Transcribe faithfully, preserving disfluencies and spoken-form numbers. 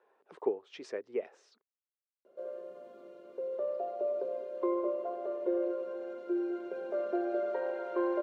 Of course, she said yes.